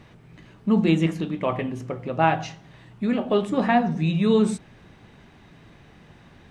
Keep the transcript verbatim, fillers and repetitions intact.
No basics will be taught in this particular batch. You will also have videos